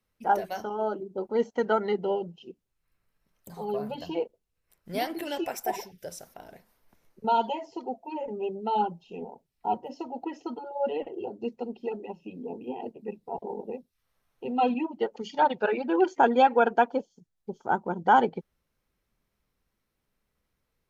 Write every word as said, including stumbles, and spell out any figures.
Al Vita va? solito, queste donne d'oggi. No, Oh, guarda, invece, neanche una invece pasta oh, asciutta sa fare. ma adesso con quello mi immagino, adesso con questo dolore, l'ho detto anch'io a mia figlia, vieni per favore e mi aiuti a cucinare, però io devo stare lì a guardare che, che fa, a guardare che